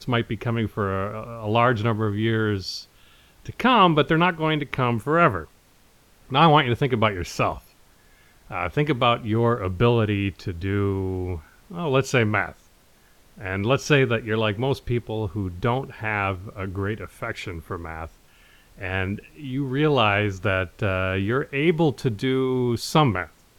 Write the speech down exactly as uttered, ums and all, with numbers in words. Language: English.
might be coming for a, a large number of years to come, but they're not going to come forever. Now I want you to think about yourself. Uh, think about your ability to do, well, let's say math. And let's say that you're like most people who don't have a great affection for math. And you realize that uh, you're able to do some math.